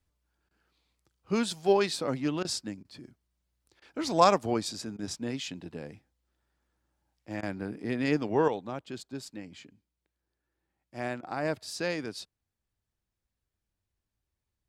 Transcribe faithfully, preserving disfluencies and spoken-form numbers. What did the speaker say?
Whose voice are you listening to? There's a lot of voices in this nation today, and in, in the world, not just this nation. And I have to say that